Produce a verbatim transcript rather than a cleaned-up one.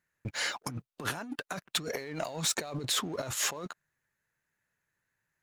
Und brandaktuellen Ausgabe zu Erfolg